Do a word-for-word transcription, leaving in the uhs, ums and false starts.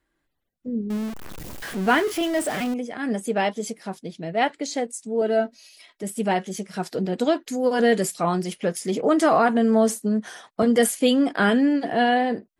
Mhm. Wann fing es eigentlich an, dass die weibliche Kraft nicht mehr wertgeschätzt wurde, dass die weibliche Kraft unterdrückt wurde, dass Frauen sich plötzlich unterordnen mussten? Und das fing an, äh,